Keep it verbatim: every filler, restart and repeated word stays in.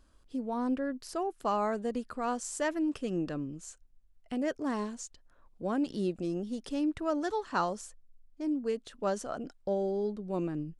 He wandered so far that he crossed seven kingdoms, and at last one evening he came to a little house in which was an old woman